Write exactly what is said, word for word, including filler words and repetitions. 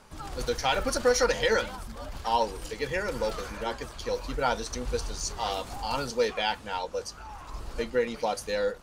Because they're trying to put some pressure on the Heron. Oh, they get Heron Lopez. Do not get the kill. Keep an eye on this. Doomfist is um, on his way back now, but big brain E-Plots there.